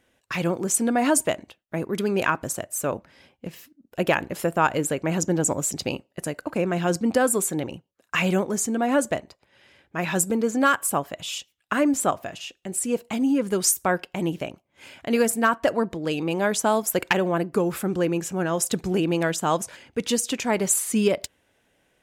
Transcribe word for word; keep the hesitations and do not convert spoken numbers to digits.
I don't listen to my husband, right? We're doing the opposite. So if, again, if the thought is like, my husband doesn't listen to me, it's like, okay, my husband does listen to me. I don't listen to my husband. My husband is not selfish. I'm selfish. And see if any of those spark anything. And you guys, not that we're blaming ourselves. Like, I don't want to go from blaming someone else to blaming ourselves, but just to try to see it